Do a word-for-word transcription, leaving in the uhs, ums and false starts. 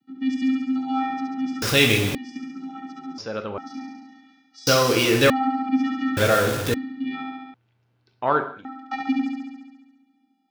Saving. Said otherwise. So yeah, there that are that aren't